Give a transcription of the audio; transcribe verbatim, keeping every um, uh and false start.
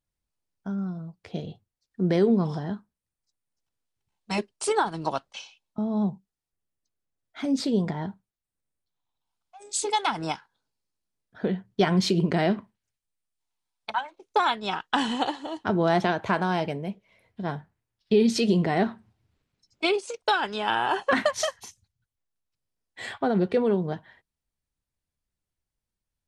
아, 오케이. 그럼 매운 건가요? 맵진 않은 것 같아. 어, 한식인가요? 한식은 아니야. 양식인가요? 양식도 아니야. 아, 뭐야. 잠깐, 다 나와야겠네. 잠깐, 일식인가요? 일식도 아니야. 아, 어, 나 몇 개 물어본 거야.